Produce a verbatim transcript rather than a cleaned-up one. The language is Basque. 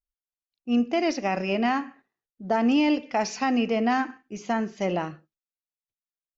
Interesgarriena Daniel Cassany-rena izan zela.